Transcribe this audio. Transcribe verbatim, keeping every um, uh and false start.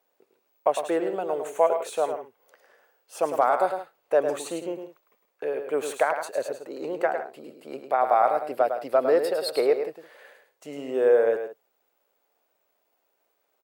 at spille med nogle folk, som, som var der, da musikken øh, blev skabt. Altså det er ikke engang, de, de ikke bare var der, de var, de var med til at skabe det. De, øh,